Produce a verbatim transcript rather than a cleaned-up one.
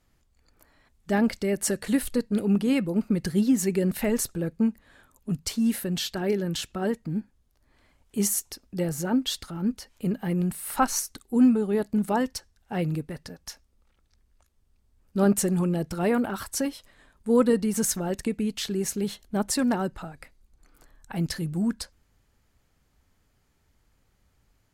Dank der zerklüfteten Umgebung mit riesigen Felsblöcken und tiefen, steilen Spalten ist der Sandstrand in einen fast unberührten Wald eingebettet. neunzehnhundertdreiundachtzig wurde dieses Waldgebiet schließlich Nationalpark. Ein Tribut